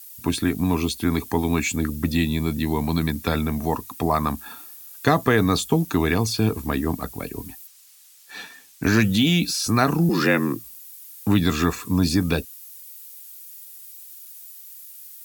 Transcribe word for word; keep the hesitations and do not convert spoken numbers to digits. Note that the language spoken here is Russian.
после множественных полуночных бдений над его монументальным ворк-планом, капая на стол, ковырялся в моем аквариуме. — Жди снаружи, — выдержав назидать